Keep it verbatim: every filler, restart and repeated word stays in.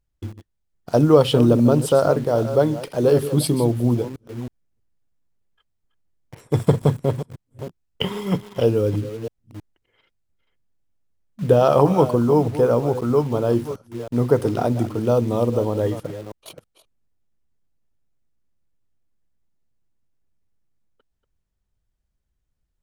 قال له عشان لما انسى ارجع البنك الاقي فلوسي موجودة. حلوة دي. ده هم كلهم كده، هم كلهم ملايكة. النكت اللي عندي كلها النهاردة ملايكة.